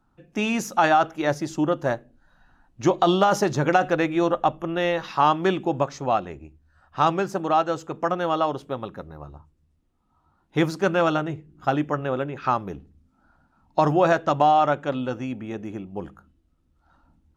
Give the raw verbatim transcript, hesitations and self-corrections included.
تیس آیات کی ایسی صورت ہے جو اللہ سے جھگڑا کرے گی اور اپنے حامل کو بخشوا لے گی. حامل سے مراد ہے اس کو پڑھنے والا اور اس پہ عمل کرنے والا، حفظ کرنے والا نہیں، خالی پڑھنے والا نہیں، حامل. اور وہ ہے تبارک الذی بیدہ الملک.